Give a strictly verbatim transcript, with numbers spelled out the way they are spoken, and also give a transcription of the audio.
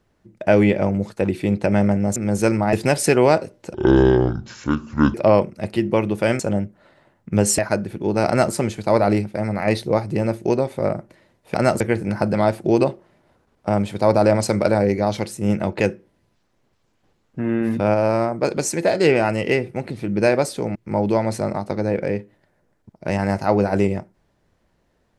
قوي او مختلفين تماما مثلا ما زال معايا في نفس الوقت. آه فكرة. اه اكيد برضو فاهم مثلا، بس في حد في الاوضه انا اصلا مش متعود عليها، فاهم انا عايش لوحدي هنا في اوضه ف فانا فكره ان حد معايا في اوضه آه مش متعود عليها، مثلا بقالي يجي عشر سنين او كده. ف امم. ب- بس متهيألي يعني ايه ممكن في البدايه بس، وموضوع مثلا اعتقد هيبقى ايه يعني هتعود عليه يعني.